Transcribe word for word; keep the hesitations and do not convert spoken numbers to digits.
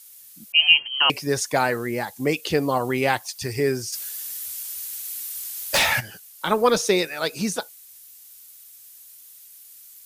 make this guy react, make Kinlaw react to his, I don't want to say it like he's not,